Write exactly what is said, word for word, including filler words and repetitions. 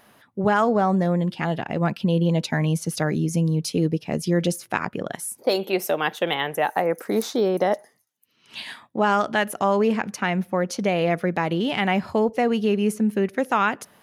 well, well known in Canada. I want Canadian attorneys to start using you too, because you're just fabulous. Thank you so much, Amanda. I appreciate it. Well, that's all we have time for today, everybody. And I hope that we gave you some food for thought.